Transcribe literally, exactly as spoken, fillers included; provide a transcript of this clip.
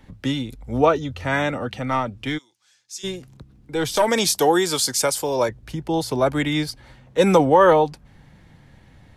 be, what you can or cannot do. See, there's so many stories of successful like people, celebrities in the world,